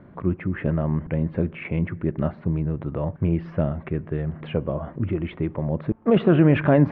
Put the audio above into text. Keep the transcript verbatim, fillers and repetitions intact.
Skrócił się nam w granicach dziesięć do piętnastu minut do miejsca, kiedy trzeba udzielić tej pomocy. Myślę, że mieszkańcy